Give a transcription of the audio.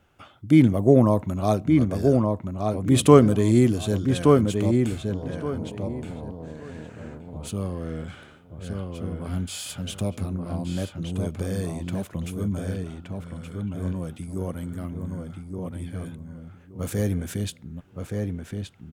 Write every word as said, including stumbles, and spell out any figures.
Bilen var god nok, men ralt. Bilen var god nok, men ralt. Vi stod med det hele selv. Vi stod med det hele selv. Stop. Og så, øh, så, så var hans, hans stop, han var om natten ude af bage i Toftlund svømmehal. I Toftlund svømmehal. Det var noget, de gjorde dengang. Det var noget, de gjorde dengang. Var færdig med festen. Var færdig med festen.